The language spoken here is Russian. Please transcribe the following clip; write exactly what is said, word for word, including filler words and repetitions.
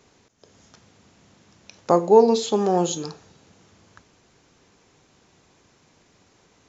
по голосу можно